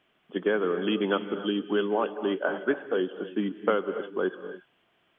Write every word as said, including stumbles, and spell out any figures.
together and leading us to believe we're likely at this stage to see further displacement.